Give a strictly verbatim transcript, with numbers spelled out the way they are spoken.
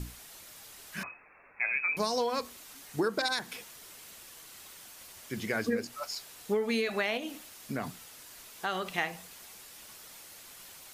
Follow up. We're back. Did you guys miss us? Were we away? No. Oh, okay.